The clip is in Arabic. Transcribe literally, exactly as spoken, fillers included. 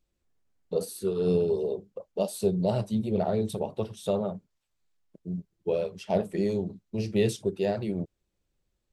بس آه، بس انها تيجي من عيل سبعتاشر سنه ومش عارف ايه ومش بيسكت يعني